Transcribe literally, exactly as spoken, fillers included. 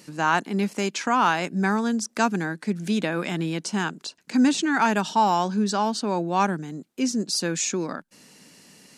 of that, and if they try, Maryland's governor could veto any attempt. Commissioner Ida Hall, who's also a waterman, isn't so sure.